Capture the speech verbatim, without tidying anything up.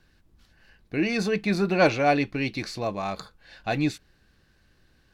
Призраки задрожали при этих словах. Они